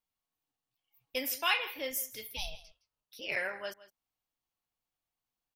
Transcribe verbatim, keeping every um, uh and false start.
In spite of his defeat, Keir was